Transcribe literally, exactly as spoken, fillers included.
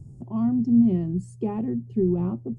Armed men scattered throughout the